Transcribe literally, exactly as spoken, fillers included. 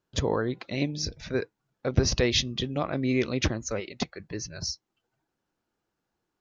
The aims of the station did not immediately translate into good business.